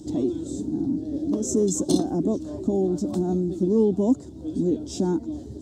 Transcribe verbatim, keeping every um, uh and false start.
tapes. Um, this is a, a book called um, The Rule Book, which uh,